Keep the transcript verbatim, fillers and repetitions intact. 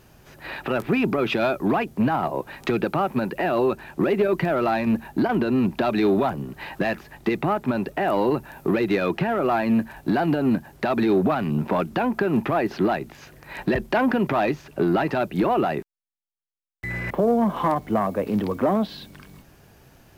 For a free brochure right now to Department L, Radio Caroline, London W one. That's Department L, Radio Caroline, London W one for Duncan Price lights. Let Duncan Price light up your life. Pour hop lager into a glass.